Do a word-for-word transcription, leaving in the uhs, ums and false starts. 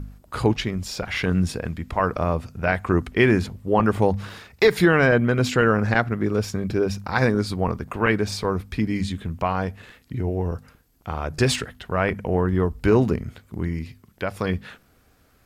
coaching sessions and be part of that group. It is wonderful. If you're an administrator and happen to be listening to this, I think this is one of the greatest sort of P Ds you can buy your uh, district, right, or your building. We definitely